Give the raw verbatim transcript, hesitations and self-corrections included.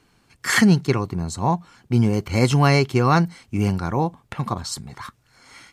큰 인기를 얻으면서 민요의 대중화에 기여한 유행가로 평가받습니다.